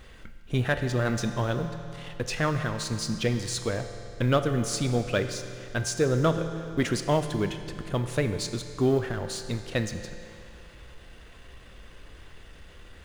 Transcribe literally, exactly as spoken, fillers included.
He had his lands in Ireland, a townhouse in St James's Square, another in Seymour Place, and still another, which was afterward to become famous as Gore House in Kensington.